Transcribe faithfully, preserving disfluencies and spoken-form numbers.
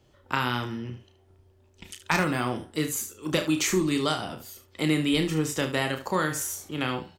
um, I don't know, it's that we truly love. And in the interest of that, of course, you know,